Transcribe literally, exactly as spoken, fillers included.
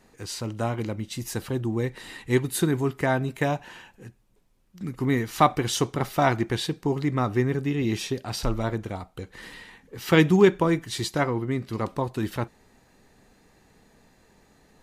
saldare l'amicizia fra i due, eruzione vulcanica come fa per sopraffarli, per seppurli, ma venerdì riesce a salvare Draper. Fra i due poi ci sta ovviamente un rapporto di fratellanza